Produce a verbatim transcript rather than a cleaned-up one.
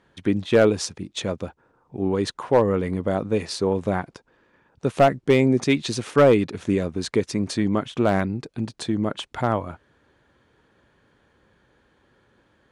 been jealous of each other, always quarrelling about this or that. The fact being that each is afraid of the others getting too much land and too much power.